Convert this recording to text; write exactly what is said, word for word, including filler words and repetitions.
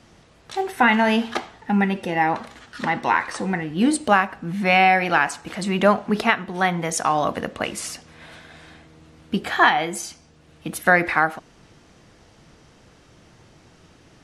And finally, I'm gonna get out my black. So I'm gonna use black very last because we don't, we can't blend this all over the place because it's very powerful.